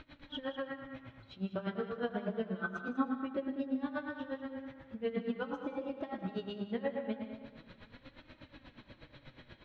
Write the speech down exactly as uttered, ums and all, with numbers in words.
Suivant nos règlements, s'ils n'ont plus de ménage, le divorce est établi, ne le mets.